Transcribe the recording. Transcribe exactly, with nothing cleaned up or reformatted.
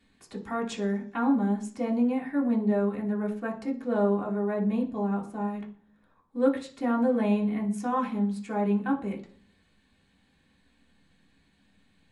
Its departure, Alma, standing at her window in the reflected glow of a red maple outside, looked down the lane and saw him striding up it.